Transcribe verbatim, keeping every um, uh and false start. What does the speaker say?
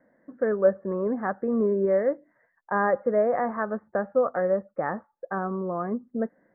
for listening. Happy New Year. Uh, today I have a special artist guest, um, Lawrence McCullough.